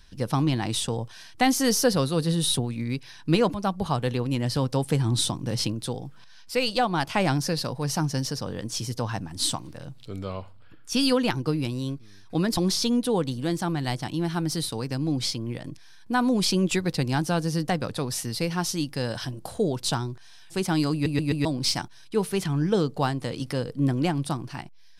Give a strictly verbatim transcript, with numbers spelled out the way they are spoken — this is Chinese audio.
一个方面来说，但是射手座就是属于没有碰到不好的流年的时候都非常爽的星座，所以要么太阳射手或上升射手的人其实都还蛮爽的，真的哦。其实有两个原因，我们从星座理论上面来讲，因为他们是所谓的木星人，那木星 Jupiter 你要知道这是代表宙斯，所以他是一个很扩张非常有远远梦想又非常乐观的一个能量状态，